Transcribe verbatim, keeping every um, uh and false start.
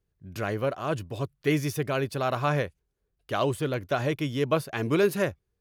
Driver آج بہت تیزی سے گاڑی چلا رہا ہے۔ کیا اسے لگتا ہے کہ یہ بس ایمبولینس ہے؟